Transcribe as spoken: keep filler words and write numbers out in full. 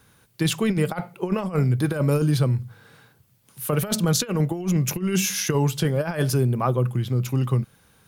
det er sgu egentlig ret underholdende, det der med ligesom, for det første, man ser nogle gode sådan, trylleshows ting, og jeg har altid en meget godt kunne lide sådan noget tryllekunst.